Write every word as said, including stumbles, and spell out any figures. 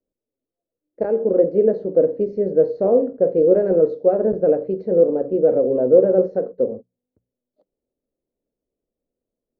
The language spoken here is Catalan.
Cal corregir les superfícies de sòl que figuren en els quadres de la fitxa normativa reguladora del sector.